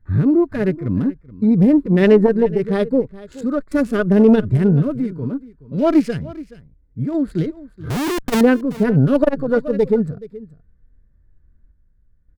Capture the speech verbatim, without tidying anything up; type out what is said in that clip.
हाम्रो कार्यक्रममा इभेन्ट म्यानेजरले देखाएको सुरक्षा सावधानीमा ध्यान नदिएकोमा म रिसाएँ। यो उसले हाम्रो कल्याणको ख्याल नगरेको जस्तो देखिन्छ।